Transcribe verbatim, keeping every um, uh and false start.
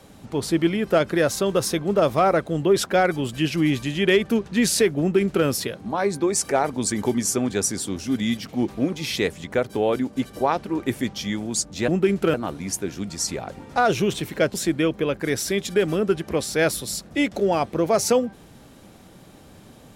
Possibilita a criação da segunda vara com dois cargos de juiz de direito de segunda entrância. Mais dois cargos em comissão de assessor jurídico, um de chefe de cartório e quatro efetivos de analista judiciário. A justificativa se deu pela crescente demanda de processos e, com a aprovação,